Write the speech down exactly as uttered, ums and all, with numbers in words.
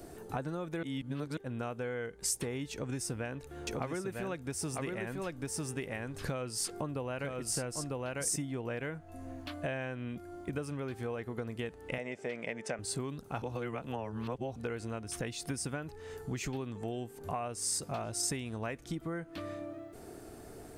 I don't know if there's even another stage of this event. Of I really this feel event. like this is I the really end. feel like this is the end because on the letter it says on the letter see you later, and it doesn't really feel like we're gonna get anything anytime soon. I hope there is another stage to this event, which will involve us uh, seeing Lightkeeper.